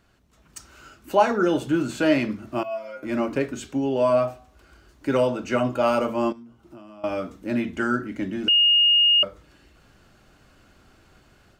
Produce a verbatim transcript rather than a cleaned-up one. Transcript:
Fly reels do the same. Uh, you know, take the spool off, get all the junk out of them, uh, any dirt, you can do that.